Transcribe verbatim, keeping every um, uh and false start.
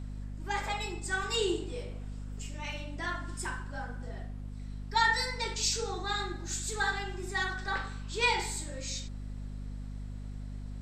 Vətənin canı idi, kürəyindən bıçaqlandı. Qadın da kişi olan quşçuların dizarqda yer sürüşdü.